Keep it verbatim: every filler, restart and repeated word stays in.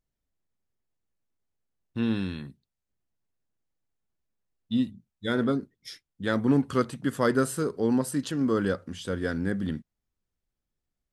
Hmm. İyi. Yani ben ş- yani bunun pratik bir faydası olması için mi böyle yapmışlar yani ne bileyim.